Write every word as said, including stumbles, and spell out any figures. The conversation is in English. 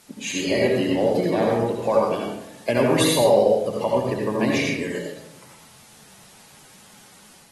She headed the multilateral department and oversaw the public information unit.